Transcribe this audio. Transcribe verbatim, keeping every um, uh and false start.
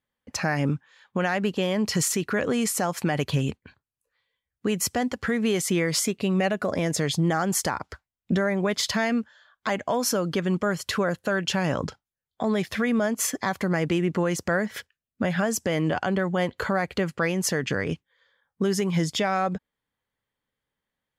time when I began to secretly self-medicate. We'd spent the previous year seeking medical answers nonstop, during which time I'd also given birth to our third child. Only three months after my baby boy's birth, my husband underwent corrective brain surgery, losing his job,